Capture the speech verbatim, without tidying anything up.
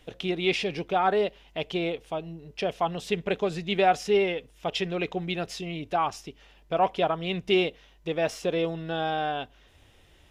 per chi riesce a giocare è che fa, cioè, fanno sempre cose diverse facendo le combinazioni di tasti, però chiaramente deve essere un...